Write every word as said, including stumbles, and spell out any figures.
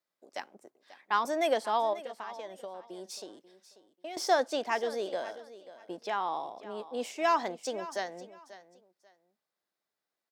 这样子。然后是那个时候就发现说，比起因为设计它就是一个比较你你需要很竞争。